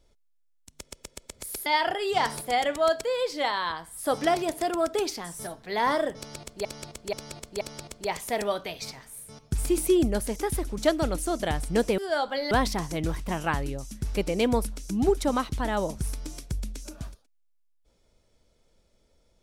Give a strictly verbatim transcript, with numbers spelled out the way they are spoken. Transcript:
Hacer y hacer botellas. Soplar y hacer botellas. Soplar y, y, y, y hacer botellas. Sí, sí, nos estás escuchando nosotras. No te vayas de nuestra radio, que tenemos mucho más para vos.